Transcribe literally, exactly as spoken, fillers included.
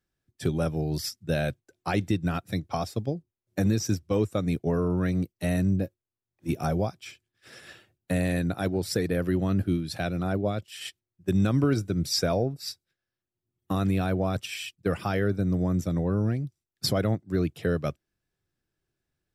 to levels that I did not think possible. And this is both on the Oura Ring and the iWatch. And I will say to everyone who's had an iWatch, the numbers themselves on the iWatch, they're higher than the ones on Oura Ring. So I don't really care about